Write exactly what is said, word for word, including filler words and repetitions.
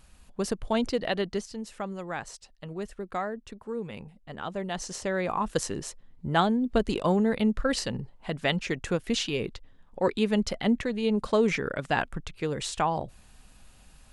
was appointed at a distance from the rest, and with regard to grooming and other necessary offices, none but the owner in person had ventured to officiate, or even to enter the enclosure of that particular stall.